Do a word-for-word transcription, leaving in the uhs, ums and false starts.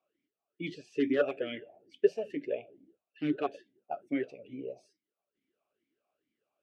you to see the other guy, specifically, how good at promoting he is.